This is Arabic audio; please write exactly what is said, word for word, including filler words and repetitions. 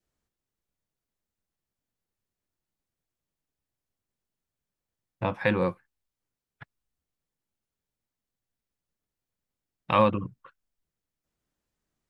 طب حلو قوي. اه دول.